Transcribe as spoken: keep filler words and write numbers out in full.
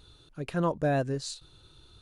I cannot bear this.